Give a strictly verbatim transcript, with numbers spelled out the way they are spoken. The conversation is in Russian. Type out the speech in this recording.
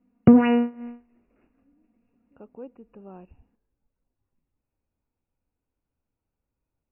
какой ты тварь